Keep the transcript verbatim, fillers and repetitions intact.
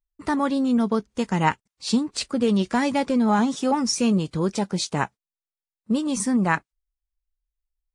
田森に登ってから新築でにかい建ての安比温泉に到着した。見に住んだ。